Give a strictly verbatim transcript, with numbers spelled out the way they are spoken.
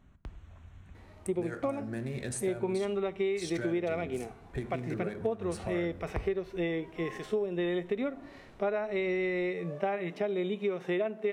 tipo pistola, eh, combinándola que detuviera la máquina. Participan otros eh, pasajeros eh, que se suben del exterior para eh, dar, echarle líquido acelerante